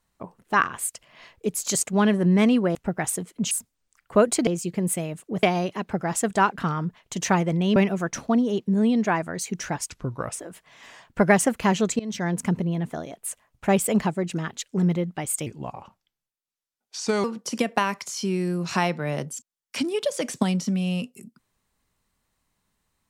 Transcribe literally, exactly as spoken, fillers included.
fast. It's just one of the many ways Progressive insurance. Quote today's you can save with A at progressive dot com to try the name. Join over twenty-eight million drivers who trust Progressive. Progressive Casualty Insurance Company and Affiliates. Price and coverage match limited by state law. So to get back to hybrids, can you just explain to me